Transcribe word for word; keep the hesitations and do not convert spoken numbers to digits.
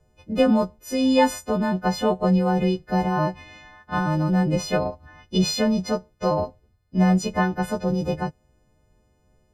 でも、費やすとなんか翔子に悪いから、あの、なんでしょう。一緒にちょっと何時間か外に出かけ